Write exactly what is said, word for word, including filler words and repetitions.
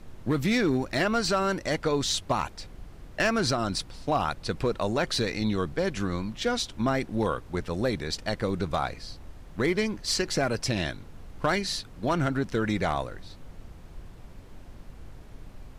Review Amazon Echo Spot. Amazon's plot to put Alexa in your bedroom just might work with the latest Echo device. Rating six out of ten. Price one hundred thirty dollars.